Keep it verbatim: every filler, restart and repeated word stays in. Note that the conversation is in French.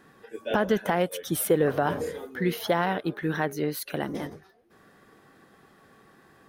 Pas de tête qui s'élevât, plus fière et plus radieuse que la mienne.